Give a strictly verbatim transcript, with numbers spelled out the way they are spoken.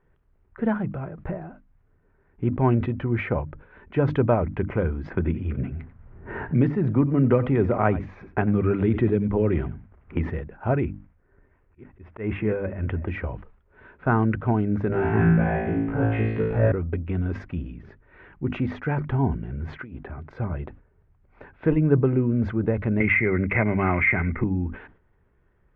Could I buy a pair?" He pointed to a shop just about to close for the evening. "Missus Goodman-Dottier's Ice and the related emporium," he said. "Hurry." Stacia entered the shop, found coins in her handbag, and purchased a pair of beginner skis, which she strapped on in the street outside. Filling the balloons with echinacea and chamomile shampoo,